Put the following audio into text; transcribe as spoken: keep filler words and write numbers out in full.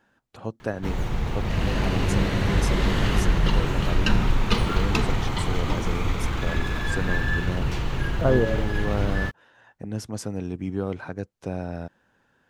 تحُط عينيك، تحُط عينيك على مثلًا المثل المثل اللي باقول لك عليه، تبين له ذات الشخصية بقى زي المثل بتاع الأحصنة والبُنان، أيوه، أيوه. أو الناس مثلًا اللي بيبيعوا الحاجات